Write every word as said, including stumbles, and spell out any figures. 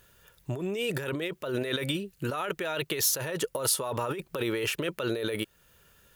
मुन्नी घर में पलने लगी, लाड़ प्यार के सहज और स्वाभाविक परिवेश में पलने लगी।